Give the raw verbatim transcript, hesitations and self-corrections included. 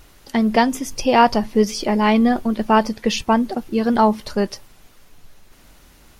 Ein ganzes Theater für sich alleine und wartet gespannt auf ihren Auftritt.